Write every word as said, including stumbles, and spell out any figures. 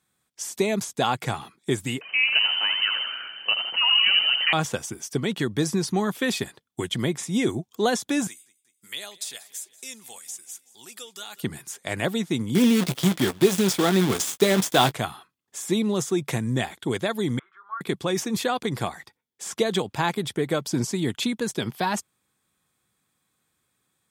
Stamps dot com is the processes to make your business more efficient, which makes you less busy. Mail checks, invoices, legal documents, and everything you need to keep your business running with Stamps dot com. Seamlessly connect with every major marketplace and shopping cart. Schedule package pickups and see your cheapest and fast